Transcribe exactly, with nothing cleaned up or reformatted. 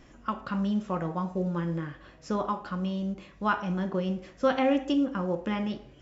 upcoming for the one whole month lah so upcoming what am I going so everything I will plan it